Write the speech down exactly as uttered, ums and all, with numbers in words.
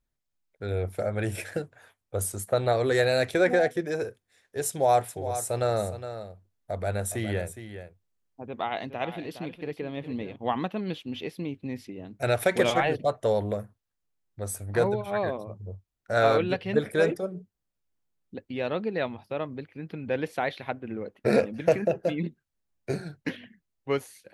في, في امريكا. بس استنى اقول لك، يعني انا كده كده اكيد اس- اسمه عارفه، بس انا هبقى ناسيه يعني. هتبقى ع- انت عارف الاسم كده كده مية في المية. هو عامة مش مش اسم يتنسي يعني. انا فاكر ولو شكله عايز، حتى والله، بس بجد هو مش فاكر اه اسمه. آه اقول ب- لك بيل هنت طيب. كلينتون. لا يا راجل يا محترم، بيل كلينتون ده لسه عايش لحد دلوقتي يعني. بيل كلينتون مين؟ بص،